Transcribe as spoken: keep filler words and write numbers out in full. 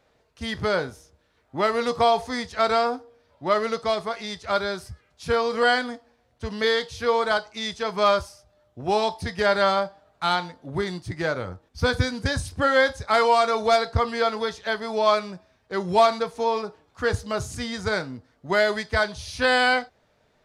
keepers, where we look out for each other, where we look out for each other's children, to make sure that each of us work together and win together. So it's in this spirit, I want to welcome you and wish everyone a wonderful Christmas season where we can share